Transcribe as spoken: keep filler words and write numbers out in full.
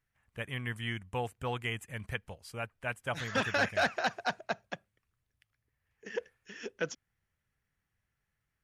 that interviewed both Bill Gates and Pitbull. So that that's definitely what they're looking at. That's